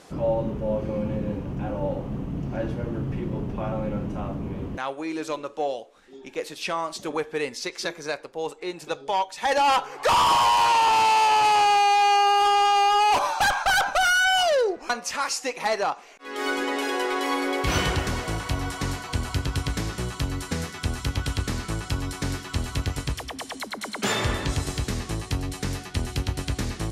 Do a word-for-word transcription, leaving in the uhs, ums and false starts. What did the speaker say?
call the ball going in at all. I just remember people piling on top of me. Now Wheeler's on the ball. He gets a chance to whip it in. Six seconds left. The ball's into the box. Header. Goal! Fantastic header.